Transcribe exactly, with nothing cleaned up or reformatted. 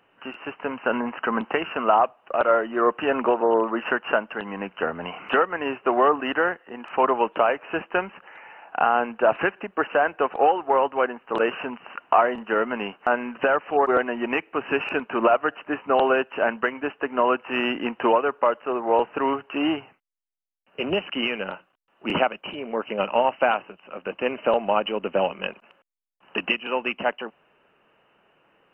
Systems and Instrumentation Lab at our European Global Research Center in Munich, Germany. Germany is the world leader in photovoltaic systems, and uh, fifty percent of all worldwide installations are in Germany. And therefore, we're in a unique position to leverage this knowledge and bring this technology into other parts of the world through G E. In Niskayuna, we have a team working on all facets of the thin film module development. The digital detector